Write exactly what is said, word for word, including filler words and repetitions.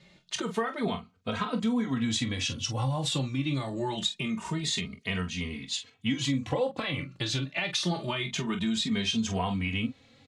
It's good for everyone. But how do we reduce emissions while also meeting our world's increasing energy needs? Using propane is an excellent way to reduce emissions while meeting